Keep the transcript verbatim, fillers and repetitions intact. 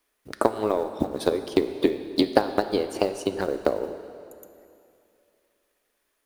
公路洪水橋段要搭乜嘢車先去到？